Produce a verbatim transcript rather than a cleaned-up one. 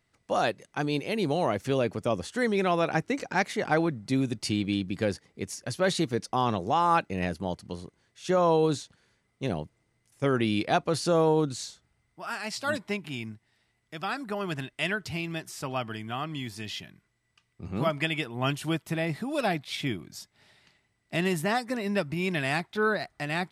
But, I mean, anymore, I feel like with all the streaming and all that, I think actually I would do the T V because it's, especially if it's on a lot and it has multiple shows, you know, thirty episodes. Well, I started thinking, if I'm going with an entertainment celebrity, non-musician, mm-hmm. who I'm going to get lunch with today, who would I choose? And is that going to end up being an actor, an actor